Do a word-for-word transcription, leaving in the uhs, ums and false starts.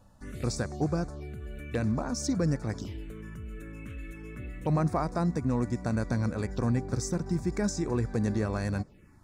resep obat, dan masih banyak lagi. Pemanfaatan teknologi tanda tangan elektronik tersertifikasi oleh penyedia layanan